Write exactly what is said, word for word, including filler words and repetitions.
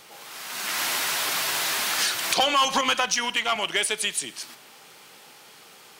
თომა უფრო მეტად ჯიუტი გამოდგა, ესეც იცით.